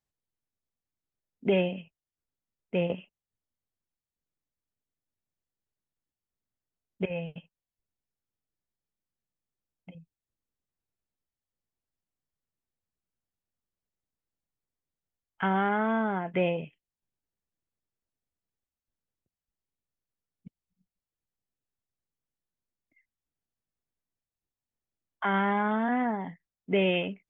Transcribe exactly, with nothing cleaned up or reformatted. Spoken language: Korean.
네. 네. 네. 네. 아, 네. 아, 네.